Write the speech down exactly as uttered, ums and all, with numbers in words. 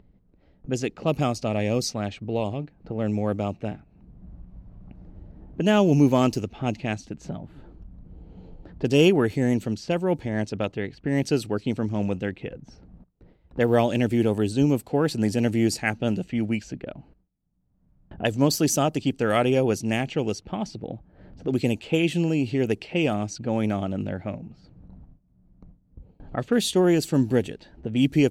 Visit clubhouse.io slash blog to learn more about that. But now we'll move on to the podcast itself. Today we're hearing from several parents about their experiences working from home with their kids. They were all interviewed over Zoom, of course, and these interviews happened a few weeks ago. I've mostly sought to keep their audio as natural as possible so that we can occasionally hear the chaos going on in their homes. Our first story is from Bridget, the V P of